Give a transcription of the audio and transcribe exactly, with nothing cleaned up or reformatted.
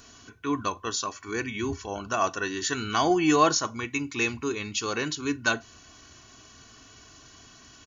Active doctor software, you found the authorization. Now you are submitting claim to insurance with that.